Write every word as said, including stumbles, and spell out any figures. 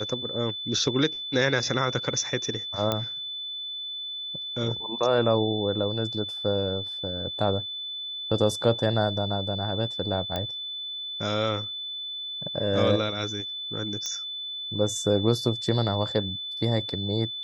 يعتبر اه مش شغلتنا يعني عشان اقعد اكرس حياتي ليه. اه اه. والله لو لو نزلت في في بتاع ده في تاسكات هنا، ده انا ده انا هبات في اللعب عادي. اه. اه آه والله العظيم بعد نفسي. بس جوست اوف تشيما انا واخد فيها كمية